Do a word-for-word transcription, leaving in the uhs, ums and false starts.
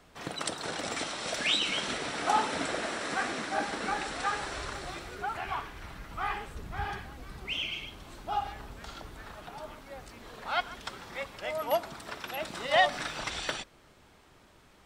Weg, um! Weg, jetzt!